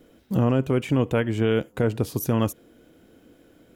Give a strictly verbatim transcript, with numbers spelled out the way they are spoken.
Ono je to väčšinou tak, že každá sociálna